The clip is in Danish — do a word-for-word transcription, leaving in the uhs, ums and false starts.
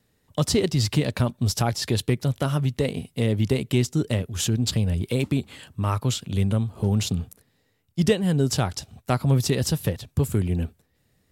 Og til at dissekere kampens taktiske aspekter, der har vi i dag, er vi i dag gæstet af U sytten-træner i A B, Marcus Lindom Haagensen. I den her nedtakt, der kommer vi til at tage fat på følgende.